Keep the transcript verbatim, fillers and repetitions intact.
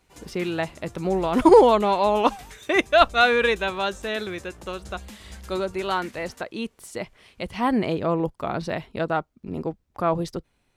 sille, että mulla on huono olo. Ja mä yritän vaan selvitä tuosta koko tilanteesta itse. Että hän ei ollutkaan se, jota niin kuin kauhistutti